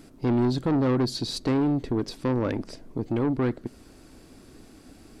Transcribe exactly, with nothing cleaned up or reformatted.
A musical note is sustained to its full length, with no break between.